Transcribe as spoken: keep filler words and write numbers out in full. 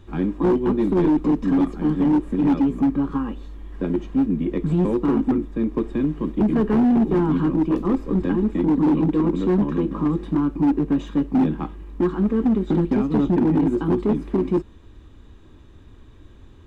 Einfuhren den Wert von über eine Milliarde. Damit stiegen die Exporte um fünfzehn Prozent und die Im vergangenen Jahr haben die Aus- und Einfuhren in Deutschland Rekordmarken überschritten. Nach Angaben des Statistischen Bundesamtes für